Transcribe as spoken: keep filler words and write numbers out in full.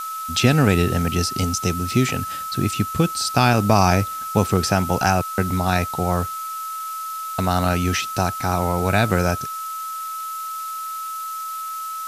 generated images in Stable Diffusion. So if you put style by, well, for example, Alfred, Mike, or Amano Yoshitaka, or whatever that